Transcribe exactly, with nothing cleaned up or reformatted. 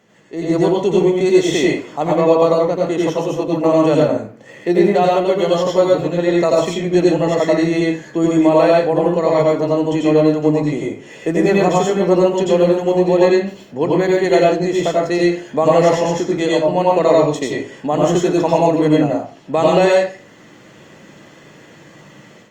এই দেবত্ব ভূমিতে এসে আমি বাবা আপনাকে সশস্ত্র প্রণাম জানাই। এদিন ডাকবাংলার জনসভায় ধনীদের তাঁতশিল্পীদের বোনা শাড়ি দিয়ে তৈরি মালায় বরণ করা হয় প্রধানমন্ত্রী নরেন্দ্র মোদীকে। এদিনের ভাষণে প্রধানমন্ত্রী নরেন্দ্র মোদী বলেন, ভোট ব্যাংকের রাজনীতির স্বার্থে বাংলার সংস্কৃতিকে অপমান করা হচ্ছে, মানুষদের ক্ষমা করবেন না। বাংলায়